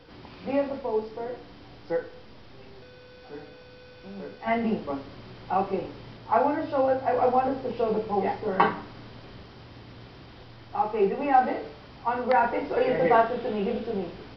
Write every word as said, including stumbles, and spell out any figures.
Do you have the poster? Sir. Sir. Sir. Andy. Okay. I want to show it. I, I want us to show the poster. Yeah. Okay. Do we have it? Unwrap it. So you have to pass it to me. Give it to me.